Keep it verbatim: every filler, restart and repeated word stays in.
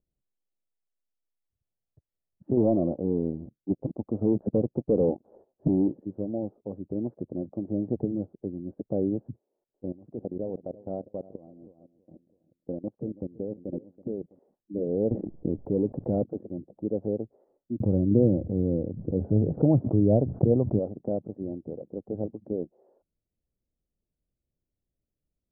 Sí, bueno, eh, yo tampoco soy experto, pero sí, sí somos, o sí tenemos que tener conciencia que en, nues- en este país tenemos que salir a votar cada cuatro años. Tenemos que entender, tenemos que leer eh, qué es lo que cada presidente quiere hacer y por ende eh, eso es, es como estudiar qué es lo que va a hacer cada presidente, ¿verdad? Creo que es algo que